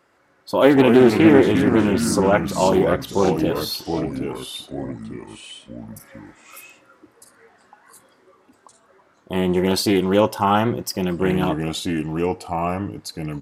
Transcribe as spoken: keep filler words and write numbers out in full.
So all you're going to do is here is you're going to select all your exported TIFFs. And you're going to see it in real time. It's going to bring up. You're going to see it in real time. It's going to